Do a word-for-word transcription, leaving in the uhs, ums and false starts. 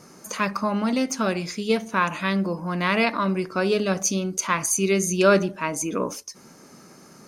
تکامل تاریخی فرهنگ و هنر امریکای لاتین تأثیر زیادی پذیرفت.